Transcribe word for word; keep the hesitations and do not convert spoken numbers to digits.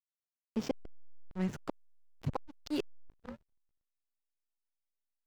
my school